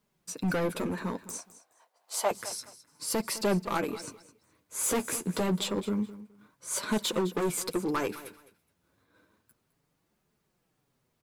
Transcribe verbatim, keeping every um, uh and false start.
engraved on the hilts. Six. Six dead bodies. Six dead children. Such a waste of life.